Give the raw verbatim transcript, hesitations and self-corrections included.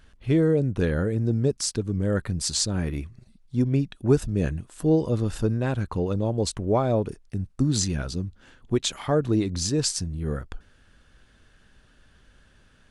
Here and there, in the midst of American society, you meet with men full of a fanatical and almost wild enthusiasm which hardly exists in Europe.